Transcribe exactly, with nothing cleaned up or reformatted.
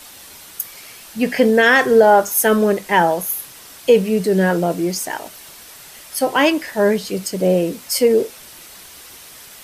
You cannot love someone else if you do not love yourself. So I encourage you today to